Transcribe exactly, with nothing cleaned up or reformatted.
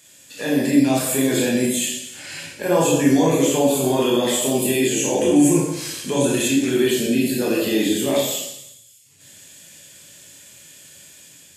En die nacht vingen zij niets. En als het nu morgenstond geworden was, stond Jezus op de oever, doch de discipelen wisten niet dat het Jezus was.